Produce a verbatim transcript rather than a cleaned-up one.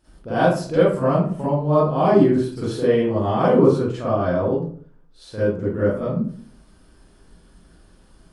That's different from what I used to say when I was a child, said the Gryphon.